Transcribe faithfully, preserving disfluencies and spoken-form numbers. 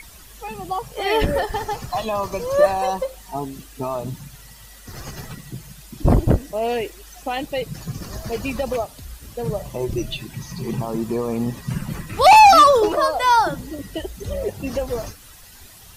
Hello, ganda. I'm gone. Wait, fine, fight. Wait, D, double up. Double up. Hey, big chicks, dude. How are you doing? Woo! Calm down! D, double up.